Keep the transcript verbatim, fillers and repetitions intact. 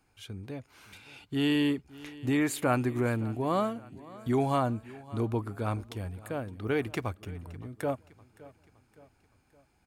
그러셨는데 이 닐스 란드그렌과 요한 노버그가 함께하니까 노래가 이렇게 바뀌는 거예요. 그러니까